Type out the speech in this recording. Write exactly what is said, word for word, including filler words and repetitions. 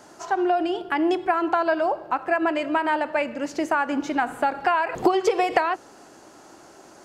రాష్ట్రంలోని అన్ని ప్రాంతాలలో అక్రమ నిర్మాణాలపై దృష్టి సాధించిన సర్కార్ కూల్చివేత